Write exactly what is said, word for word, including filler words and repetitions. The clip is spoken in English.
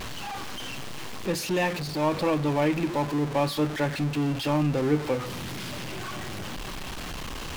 Kislyak is the author of the widely popular password tracking tool John the Ripper.